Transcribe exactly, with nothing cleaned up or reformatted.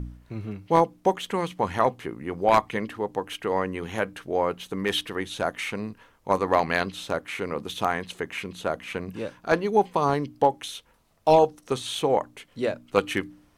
Mm-hmm. Well, bookstores will help you. You walk into a bookstore and you head towards the mystery section or the romance section or the science fiction section, yeah. and you will find books of the sort yeah. that you've